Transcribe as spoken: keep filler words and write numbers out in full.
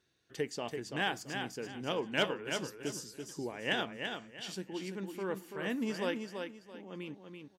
takes off takes his off mask his and mask, he says, mask, no, mask, never, no, this, never is, this, this is who I am. I am. Yeah. She's like, well, she's even like, well, for even a friend? For a friend? He's like, he's like, well, I mean, I mean,